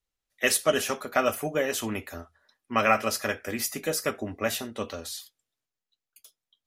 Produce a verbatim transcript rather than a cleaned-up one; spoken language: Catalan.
És per això que cada fuga és única, malgrat les característiques que compleixen totes.